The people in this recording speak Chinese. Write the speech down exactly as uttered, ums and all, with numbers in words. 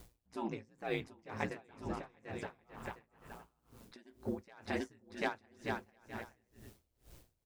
重点是在于股价还在涨，股价还在涨，就是股价，就是股价，价，价。